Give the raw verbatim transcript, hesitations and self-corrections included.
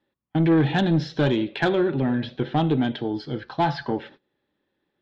Under Henin's study, Keller learned the fundamentals of classical